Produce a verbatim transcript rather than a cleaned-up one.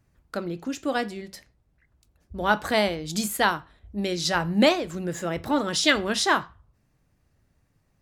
comme les couches pour adultes. Bon après, je dis ça, mais jamais vous ne me ferez prendre un chien ou un chat.